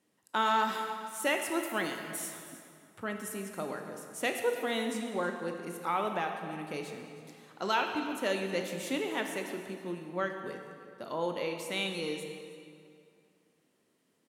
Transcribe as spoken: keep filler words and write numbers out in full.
Uh, sex with friends, parentheses, coworkers. Sex with friends you work with is all about communication. A lot of people tell you that you shouldn't have sex with people you work with. The old age saying is,